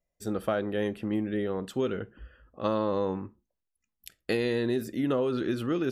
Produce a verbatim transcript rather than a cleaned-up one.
in the fighting game community on Twitter. Um, and it's, you know, it's, it's really